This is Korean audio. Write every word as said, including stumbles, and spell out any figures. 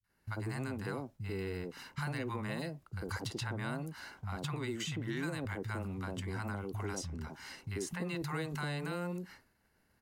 하긴 했는데요. 예, 한 앨범에 같이 참여한 천구백육십일 년에 발표한 음반 중에 하나를 골랐습니다. 예, 스탠리 토렌타인은